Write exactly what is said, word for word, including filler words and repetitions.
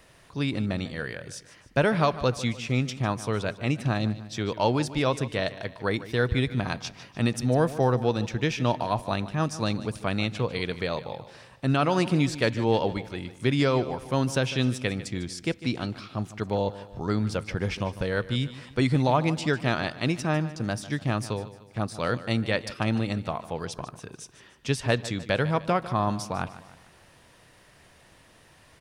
in many areas. BetterHelp lets you change counselors at any time, so you'll always be able to get a great therapeutic match, and it's more affordable than traditional offline counseling with financial aid available. And not only can you schedule a weekly video or phone sessions, getting to skip the uncomfortable rooms of traditional therapy, but you can log into your account at any time to message your counsel, counselor and get timely and thoughtful responses. Just head to betterhelp dot com slash